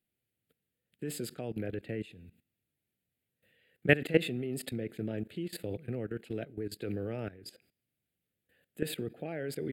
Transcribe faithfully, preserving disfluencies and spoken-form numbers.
This is called meditation. Meditation means to make the mind peaceful in order to let wisdom arise. This requires that we